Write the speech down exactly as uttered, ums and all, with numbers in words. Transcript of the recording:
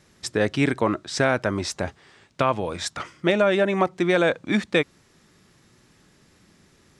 ja kirkon säätämistä tavoista. Meillä on, Jani-Matti, vielä yhteen